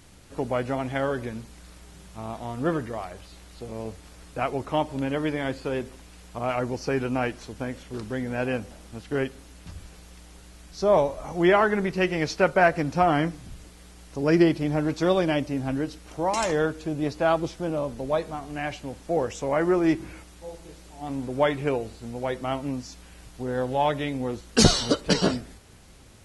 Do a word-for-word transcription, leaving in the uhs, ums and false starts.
by John Harrigan uh, on river drives. So that will complement everything I said uh, I will say tonight. So thanks for bringing that in. That's great. So we are going to be taking a step back in time to late eighteen hundreds, early nineteen hundreds, prior to the establishment of the White Mountain National Forest. So I really focused on the White Hills and the White Mountains, where logging was, was taking